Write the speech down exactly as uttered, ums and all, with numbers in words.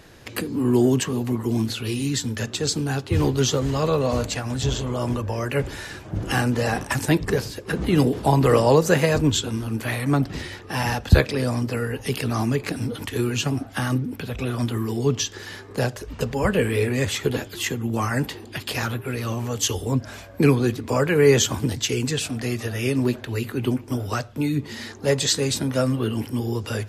Roads with overgrown trees and ditches and that, you know, there's a lot, a lot of challenges along the border, and uh, I think that, you know, under all of the headings and environment, uh, particularly under economic and, and tourism, and particularly under roads, that the border area should should warrant a category of its own. You know, the border area is something that changes from day to day and week to week. We don't know what new legislation comes. We don't know about